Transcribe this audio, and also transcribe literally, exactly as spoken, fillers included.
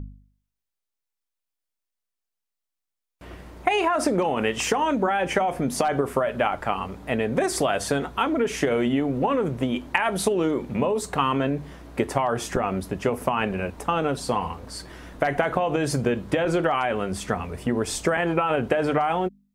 Hey, how's it going? It's Sean Bradshaw from Cyberfret dot com, and in this lesson I'm going to show you one of the absolute most common guitar strums that you'll find in a ton of songs. In fact, I call this the desert island strum. If you were stranded on a desert island,